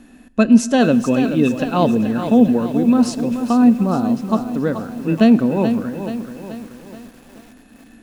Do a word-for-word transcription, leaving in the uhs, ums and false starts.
But instead of going either to Albany or homeward, we must go five miles up the river and then go over it.